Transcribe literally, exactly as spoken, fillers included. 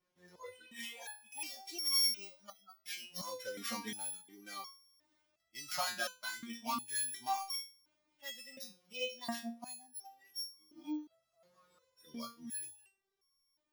没什么事情。I'll tell you something neither of you know. Inside that bank is one James Martin. President of the International Finance Authority? So what do you see?